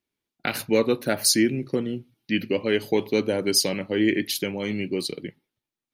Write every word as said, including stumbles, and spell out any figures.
اخبار را تفسیر می‌کنیم، دیدگاه‌های خود را در رسانه‌های اجتماعی می‌گذاریم